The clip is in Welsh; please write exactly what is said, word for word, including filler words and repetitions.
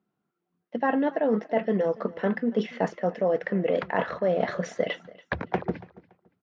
Dyfarnodd rownd derfynol Cwpan Cymdeithas Pêl-droed Cymru ar chwe achlysur.